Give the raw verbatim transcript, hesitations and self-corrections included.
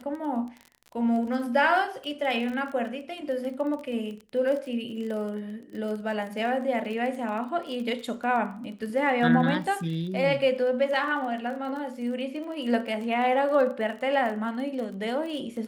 como, como unos dados y traían una cuerdita y entonces como que tú los, tir- los, los balanceabas de arriba hacia abajo y ellos chocaban. Entonces había un Ah, momento en el sí. que tú empezabas a mover las manos así durísimo y lo que hacía era golpearte las manos y los dedos y, y se